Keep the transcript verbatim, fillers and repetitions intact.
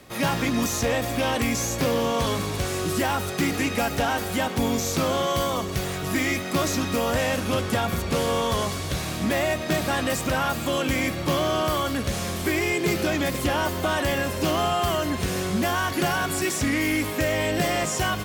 Αγάπη μου σε ευχαριστώ για αυτή την κατάδια που ζω. Δικό σου το έργο κι αυτό. Με πέθανες, μπράβο λοιπόν. Φινίτο, είμαι πια παρελθόν. Να γράψεις ήθελες.